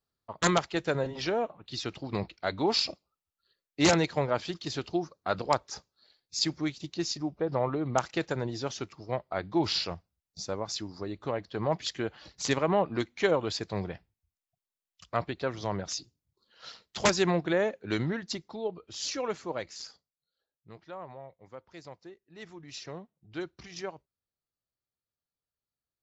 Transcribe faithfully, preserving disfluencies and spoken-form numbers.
Alors, un market analyzer qui se trouve donc à gauche et un écran graphique qui se trouve à droite. Si vous pouvez cliquer s'il vous plaît dans le market analyzer se trouvant à gauche, savoir si vous le voyez correctement puisque c'est vraiment le cœur de cet onglet. Impeccable, je vous en remercie. Troisième onglet, le multicourbe sur le Forex. Donc là, on va présenter l'évolution de plusieurs